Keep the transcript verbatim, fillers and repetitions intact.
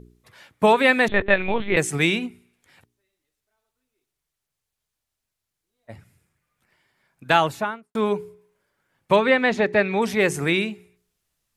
Povieme, že ten muž je zlý. Dal šancu. Povieme, že ten muž je zlý.